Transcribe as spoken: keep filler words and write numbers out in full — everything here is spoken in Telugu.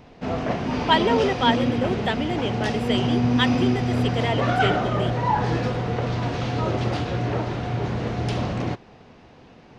పల్లవుల పాలనలో తమిళ నిర్మాణ శైలి అత్యున్నత శిఖరాలకు చేరుకుంది.